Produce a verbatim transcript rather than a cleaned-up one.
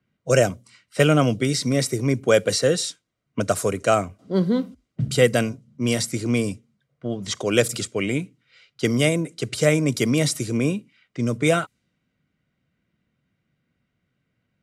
Ωραία. Θέλω να μου πεις μια στιγμή που έπεσες, μεταφορικά. Mm-hmm. Ποια ήταν μια στιγμή που δυσκολεύτηκες πολύ και, μια είναι, και ποια είναι και μια στιγμή την οποία